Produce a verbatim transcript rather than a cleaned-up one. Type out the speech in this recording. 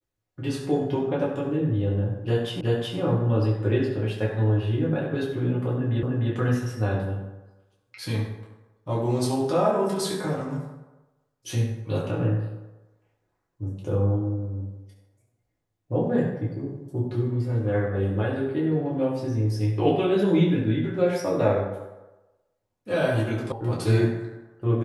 Despontou por causa da pandemia, né? Já tinha, já tinha algumas empresas, principalmente de tecnologia, mas depois explodiu na pandemia, pandemia por necessidade, né? Sim. Algumas voltaram, outras ficaram, né? Sim, exatamente. Então, vamos ver o que, que o futuro nos reserva aí. Mais do que um home officezinho, sim. Ou pelo menos um híbrido. Híbrido eu acho saudável. É, híbrido pode ser. Porque, pelo